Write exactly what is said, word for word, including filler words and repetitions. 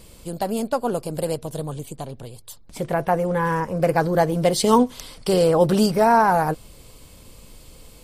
Ayuntamiento, con lo que en breve podremos licitar el proyecto. Se trata de una envergadura de inversión que obliga a